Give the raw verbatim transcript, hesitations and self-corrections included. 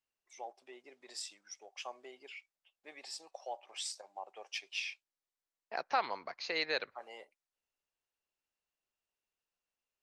yüz altı beygir, birisi yüz doksan beygir ve birisinin quattro sistemi var, dört çekiş. Ya tamam bak şey derim. Hani